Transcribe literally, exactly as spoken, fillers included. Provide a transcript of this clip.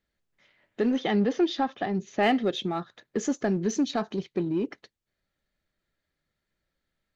Wenn sich ein Wissenschaftler ein Sandwich macht, ist es dann wissenschaftlich belegt?